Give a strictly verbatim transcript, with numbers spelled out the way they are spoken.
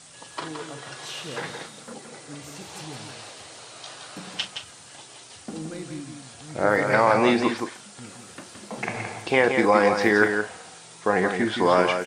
pour chair in fifty. Or maybe. Alright, now on these canopy lines here in front of your fuselage.